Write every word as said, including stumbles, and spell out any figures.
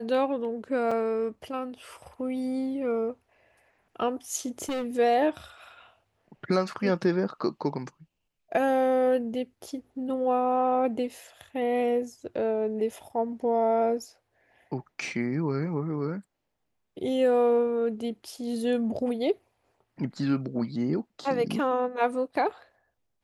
J'adore donc heu, plein de fruits, heu, un petit thé vert. Plein de fruits, un thé vert, quoi, quoi comme fruits? Heu, des petites noix, des fraises, heu, des framboises Ok, ouais, ouais, ouais. et heu, des petits œufs brouillés Des petits œufs brouillés, ok. avec un avocat.